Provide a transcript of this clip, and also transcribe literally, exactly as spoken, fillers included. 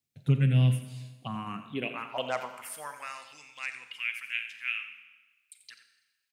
good enough. Uh, you know, I- I'll never perform well. Who am I to apply for that job?